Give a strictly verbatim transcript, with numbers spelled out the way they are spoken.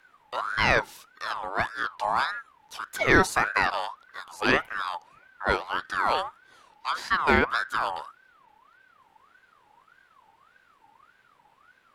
If in what you're doing to tell somebody exactly what you're doing, you should know by doing it.